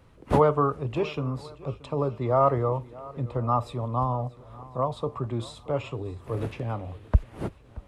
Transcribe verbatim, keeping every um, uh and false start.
However, editions of Telediario Internacional are also produced specially for the channel.